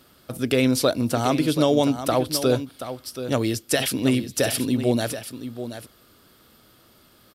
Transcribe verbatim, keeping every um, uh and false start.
the game and letting them down, because no one doubts that, you know, he has definitely, definitely won everything.